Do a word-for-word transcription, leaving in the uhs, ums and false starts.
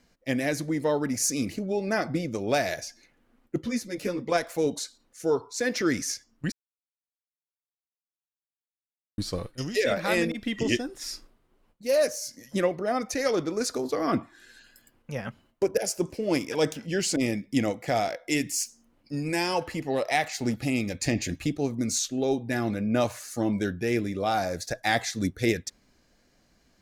And as we've already seen, he will not be the last. The police have been killing black folks for centuries. We, we saw it. And we've yeah, seen how many people it, since? Yes. You know, Breonna Taylor, the list goes on. Yeah. But that's the point. Like you're saying, you know, Kai, it's now people are actually paying attention. People have been slowed down enough from their daily lives to actually pay attention